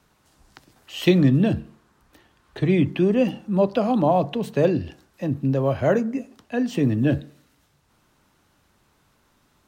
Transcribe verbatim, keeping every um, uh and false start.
Syngende. Kryturet måtte ha mat og stell, enten det var helg eller syngende.